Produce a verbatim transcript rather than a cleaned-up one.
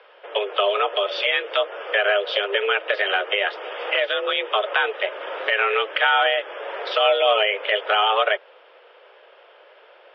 punto uno por ciento de reducción de muertes en las vías. Eso es muy importante, pero no cabe solo en que el trabajo requiere